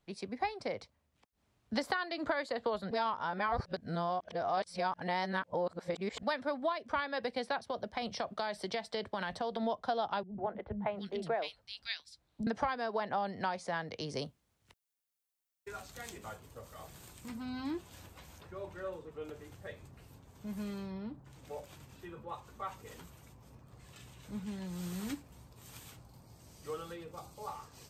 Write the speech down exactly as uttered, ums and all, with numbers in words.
to be painted. The sanding process wasn't but not the went for white primer because that's what the paint shop guys suggested when I told them what colour I wanted to paint the grills. The primer went on nice and easy. See that Scania badge you took off? Mm-hmm. Your grills are going to be pink. Mm-hmm. But see the black backing? Mm-hmm. You want to leave that black?